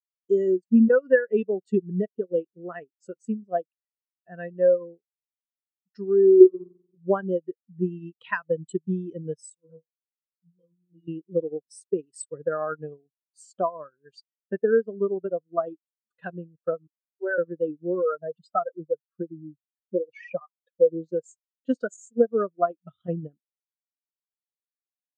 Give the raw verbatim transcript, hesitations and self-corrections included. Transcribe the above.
is we know they're able to manipulate light. So it seems like, and I know Drew wanted the cabin to be in this sort of lonely little space where there are no stars, but there is a little bit of light coming from wherever they were, and I just thought it was a pretty little shot where there's this just a sliver of light behind them.